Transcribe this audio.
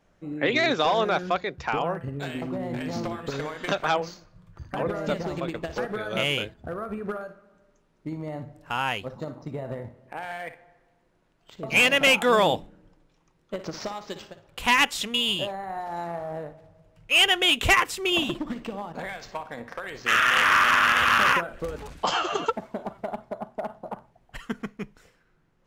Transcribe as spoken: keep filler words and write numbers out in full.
Are you guys all in that fucking tower? Hey, hey, Storms, can I be friends? I would step on fucking foot. Hey. I love you, bro. B-man. Hi. Let's jump together. Hi. Anime girl. It's a sausage. Catch me. Uh... Anime, catch me! Oh my god. That guy's fucking crazy. Ah!